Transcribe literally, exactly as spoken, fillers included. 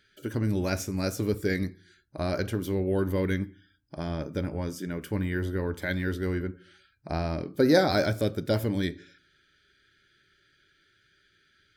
It's becoming less and less of a thing uh, in terms of award voting uh, than it was, you know, twenty years ago or ten years ago even. Uh, but yeah, I, I thought that definitely